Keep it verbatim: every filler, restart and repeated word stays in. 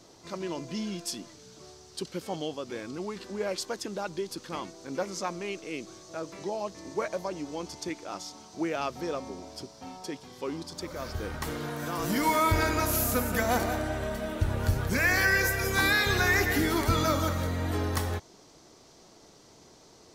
coming on B E T to perform over there. And we, we are expecting that day to come. And that is our main aim. That God, wherever you want to take us, we are available to take for you to take us there. Now, you are an awesome God. There is none like you, Lord.